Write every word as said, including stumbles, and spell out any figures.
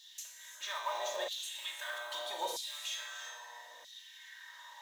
Já pode deixar nos comentários o que você acha